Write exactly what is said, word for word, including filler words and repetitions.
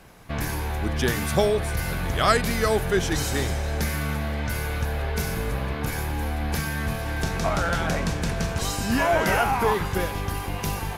with James Holtz and the I D O fishing team. All right. Yeah, oh, that's big fish.